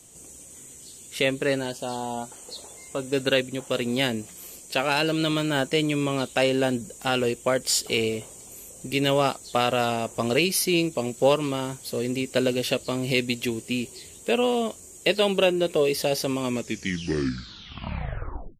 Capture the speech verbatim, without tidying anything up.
Syempre nasa pagdadrive nyo pa rin yan. Tsaka alam naman natin yung mga Thailand alloy parts eh ginawa para pang racing, pang forma. So hindi talaga siya pang heavy duty. Pero itong brand na to isa sa mga matitibay.